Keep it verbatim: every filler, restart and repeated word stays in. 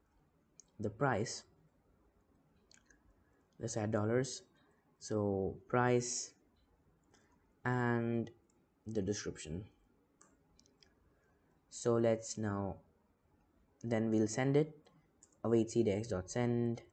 the price, let's add dollars, so price and the description. So let's now then we'll send it, await C D X dot send,